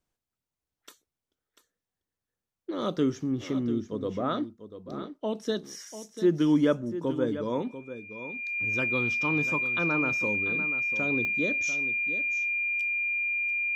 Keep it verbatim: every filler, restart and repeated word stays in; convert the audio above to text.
No to już mi się no, mniej podoba. Mi się podoba. Ocet z cydru jabłkowego, zagęszczony sok ananasowy, czarny pieprz, czarny pieprz